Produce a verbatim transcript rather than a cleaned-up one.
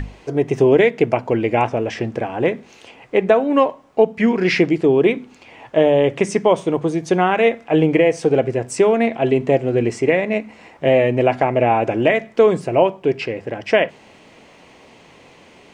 trasmettitore che va collegato alla centrale e da uno o più ricevitori eh, che si possono posizionare all'ingresso dell'abitazione, all'interno delle sirene, eh, nella camera da letto, in salotto, eccetera. Cioè